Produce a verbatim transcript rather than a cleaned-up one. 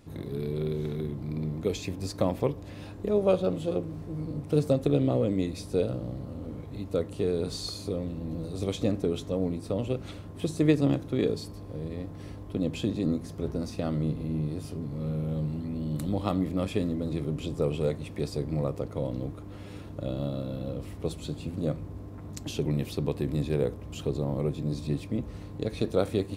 gości w dyskomfort. Ja uważam, że to jest na tyle małe miejsce i takie zrośnięte już tą ulicą, że wszyscy wiedzą, jak tu jest. Tu nie przyjdzie nikt z pretensjami i z muchami w nosie i nie będzie wybrzydzał, że jakiś piesek mu lata koło nóg. Wprost przeciwnie, szczególnie w soboty i w niedzielę, jak tu przychodzą rodziny z dziećmi. Jak się trafi jakiś